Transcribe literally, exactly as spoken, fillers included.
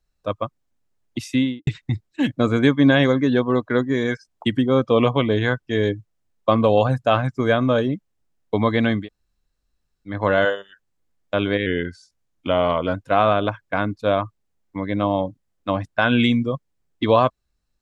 etapa. Y sí, no sé si opinas igual que yo, pero creo que es típico de todos los colegios que cuando vos estás estudiando ahí, como que no inviertes en mejorar tal vez la, la entrada, las canchas, como que no, no es tan lindo. Y vos